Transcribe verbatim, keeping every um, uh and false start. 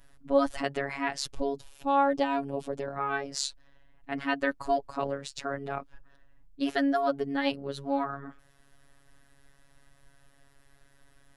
Both had their hats pulled far down over their eyes, and had their coat collars turned up, even though the night was warm.